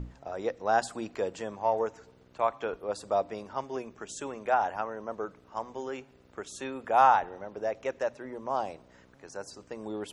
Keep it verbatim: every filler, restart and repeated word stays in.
Uh, yet last week, uh, Jim Hallworth talked to us about being humbly pursuing God. How many remembered humbly pursue God? Remember that? Get that through your mind, because that's the thing we were